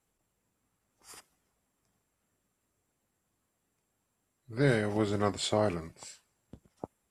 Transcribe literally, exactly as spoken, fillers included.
There was another silence.